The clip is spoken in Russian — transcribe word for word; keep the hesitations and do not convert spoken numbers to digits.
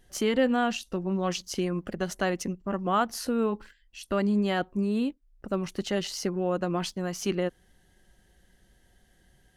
уверена, что вы можете им предоставить информацию, что они не одни, потому что чаще всего домашнее насилие